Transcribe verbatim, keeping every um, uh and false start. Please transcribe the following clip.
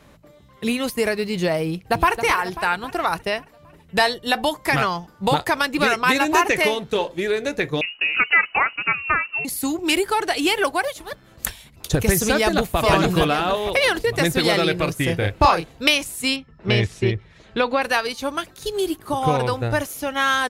Linus di Radio D J. La parte la alta, parte... non trovate? Dal, la bocca ma, no. Bocca, ma, mandibola, vi, ma vi la rendete parte... conto? Vi rendete conto? Su, mi ricorda... Ieri lo guardo e dico, ma... Cioè, che pensate a Papa Nicolau mentre guarda le partite. Poi, Messi, Messi. Messi. Lo guardavo e dicevo, ma chi mi ricorda? Cosa? Un personaggio